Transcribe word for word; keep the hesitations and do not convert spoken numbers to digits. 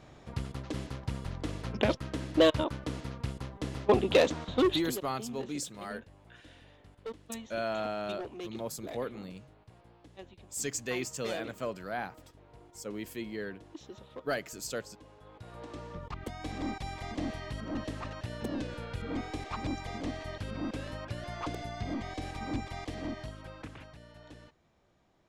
Now, I want you guys to be responsible, be smart. Uh, but most importantly, six days till the N F L draft. So we figured, right, because it starts.